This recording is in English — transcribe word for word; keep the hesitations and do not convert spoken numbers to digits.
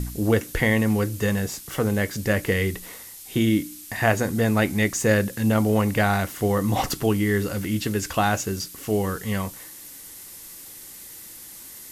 with pairing him with Dennis for the next decade. He hasn't been, like Nick said, a number one guy for multiple years of each of his classes for, you know,